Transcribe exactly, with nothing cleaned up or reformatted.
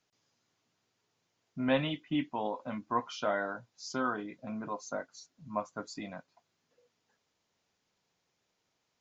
Many people in Brookshire, Surrey and Middlesex must have seen it.